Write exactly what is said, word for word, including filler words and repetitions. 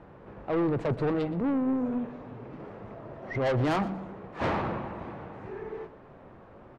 Ah oui, ça a tourné. Je reviens.